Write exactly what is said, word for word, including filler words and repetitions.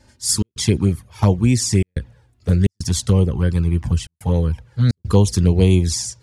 switch it with how we see it, then this is the story that we're going to be pushing forward. Mm. Ghost in the Waves